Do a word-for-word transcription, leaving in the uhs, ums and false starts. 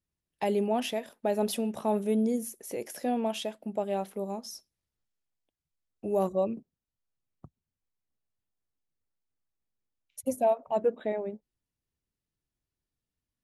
Elle est moins chère. Par exemple, si on prend Venise, c'est extrêmement cher comparé à Florence ou à Rome. C'est ça, à peu près, oui.